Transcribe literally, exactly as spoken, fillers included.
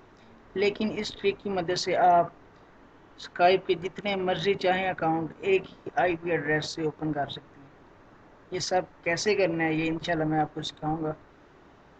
लेकिन इस ट्रिक की मदद से आप स्काइप के जितने मर्जी चाहें अकाउंट एक ही आईपी एड्रेस से ओपन कर सकते हैं। ये सब कैसे करना है ये इंशाल्लाह मैं आपको सिखाऊंगा।